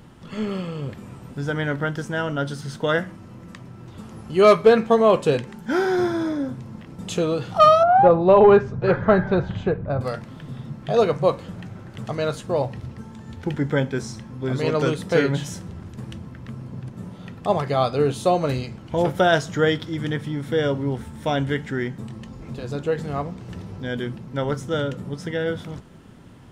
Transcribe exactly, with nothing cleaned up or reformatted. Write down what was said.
Does that mean an apprentice now, not just a squire? You have been promoted to the lowest apprenticeship ever. Hey, look, a book. I mean, a scroll. Poopy apprentice. I mean, a loose page. Oh my god, there's so many. Hold fast, Drake. Even if you fail, we will find victory. Okay, is that Drake's new album? Yeah, dude. No, what's the what's the guy who's?